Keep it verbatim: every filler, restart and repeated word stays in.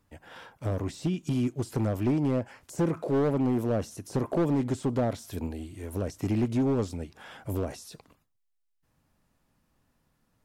Руси и установление церковной власти, церковной государственной власти, религиозной власти.